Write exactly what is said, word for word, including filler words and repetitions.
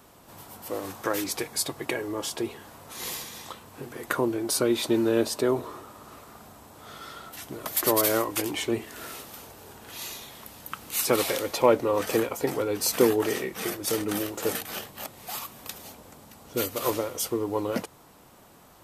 I've brazed it, stop it going rusty. A bit of condensation in there still. That'll dry out eventually. It's had a bit of a tide mark in it. I think where they'd stored it, it, it was underwater. So that, oh, that's the one I had.